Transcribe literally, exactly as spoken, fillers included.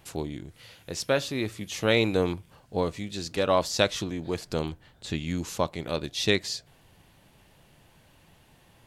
for you, especially if you train them or if you just get off sexually with them to you fucking other chicks.